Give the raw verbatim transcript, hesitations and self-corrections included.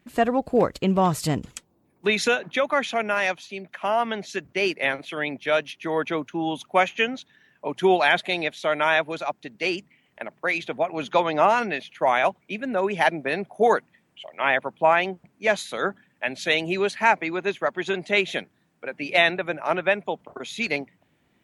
federal court in Boston. Lisa, Dzhokhar Tsarnaev seemed calm and sedate answering Judge George O'Toole's questions. O'Toole asking if Tsarnaev was up to date and appraised of what was going on in his trial, even though he hadn't been in court. Tsarnaev replying, yes, sir, and saying he was happy with his representation. But at the end of an uneventful proceeding,